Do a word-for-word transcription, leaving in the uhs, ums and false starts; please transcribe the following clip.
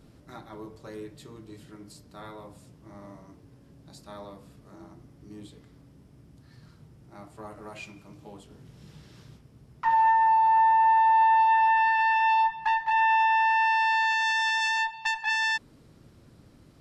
I will play two different style of uh, a style of uh, music uh, for a Russian composer.